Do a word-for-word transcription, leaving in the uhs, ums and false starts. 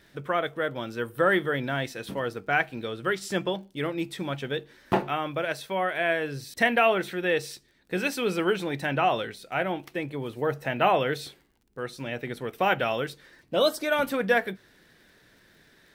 the product red ones. They're very, very nice as far as the backing goes. Very simple. You don't need too much of it. Um, but as far as ten dollars for this, because this was originally ten dollars, I don't think it was worth ten dollars. Personally, I think it's worth five dollars. Now let's get on to a deck of...